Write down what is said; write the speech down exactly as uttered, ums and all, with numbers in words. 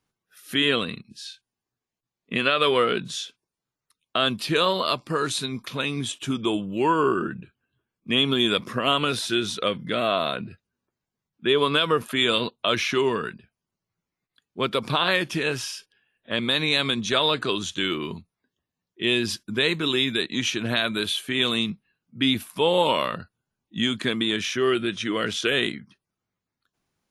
feelings. In other words, until a person clings to the Word, namely the promises of God, they will never feel assured. What the pietists and many evangelicals do is they believe that you should have this feeling before you can be assured that you are saved.